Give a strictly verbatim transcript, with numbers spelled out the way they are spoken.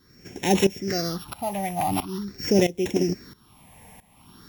I just love coloring on them so that they can